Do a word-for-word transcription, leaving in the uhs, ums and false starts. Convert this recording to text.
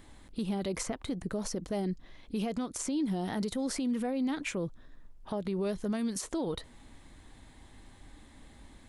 He had accepted the gossip then. He had not seen her, and it all seemed very natural, hardly worth a moment's thought.